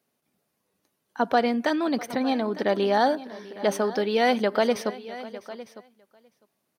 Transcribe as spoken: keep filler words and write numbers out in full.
Aparentando una extraña neutralidad, las autoridades locales